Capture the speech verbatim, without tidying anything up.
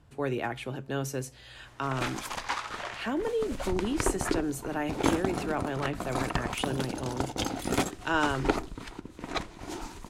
for the actual hypnosis, um, how many belief systems that I have carried throughout my life that weren't actually my own. Um,